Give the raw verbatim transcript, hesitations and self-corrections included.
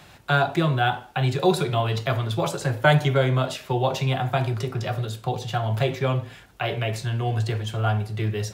Uh, beyond that, I need to also acknowledge everyone that's watched that, so thank you very much for watching it, and thank you in particular to everyone that supports the channel on Patreon. It makes an enormous difference for allowing me to do this.